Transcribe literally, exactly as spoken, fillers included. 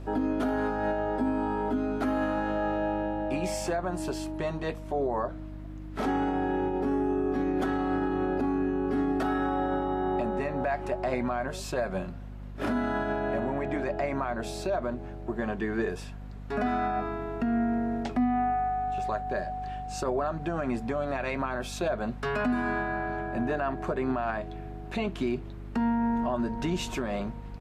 E seven suspended four, and then back to A minor seven. And when we do the A minor seven, we're going to do this. Just like that. So what I'm doing is doing that A minor seven, and then I'm putting my pinky on the D string